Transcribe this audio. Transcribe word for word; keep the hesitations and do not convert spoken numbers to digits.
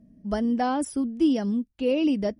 ಬಂದಾ ಸುದ್ದಿಯಂ ಕೇಳಿದತ್